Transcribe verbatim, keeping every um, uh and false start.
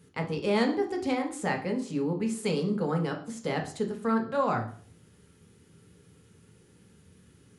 At the end of the ten seconds, you will be seen going up the steps to the front door.